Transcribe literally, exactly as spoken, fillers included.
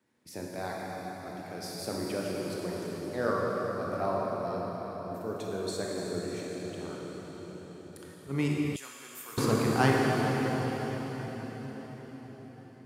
sent back uh, because summary judgment was granted in error, uh, but I'll uh, refer to those second and third issues in turn. Let me jump in for a second. I